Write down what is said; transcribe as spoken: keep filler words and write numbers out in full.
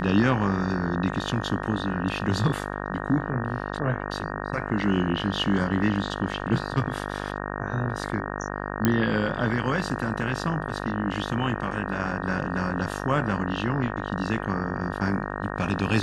D'ailleurs, euh, des questions que se posent les philosophes, du coup. Mmh, ouais. C'est pour ça que je, je suis arrivé jusqu'aux philosophes. Parce que... Mais euh, Averroès, c'était intéressant parce que justement, il parlait de la, de la, de la, de la foi, de la religion, et qui disait qu'il euh, enfin, il parlait de raison.